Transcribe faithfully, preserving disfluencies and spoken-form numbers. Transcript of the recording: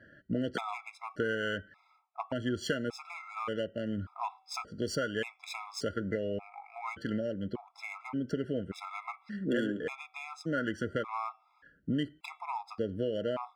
Många tycker att, eh, att man just känner sig lurad, att man ja, sättet att sälja inte känns särskilt bra. Många till och med allmänt otrevliga med telefonförsäljare. Men mm. är det det som är liksom själva nyckeln på något sätt att vara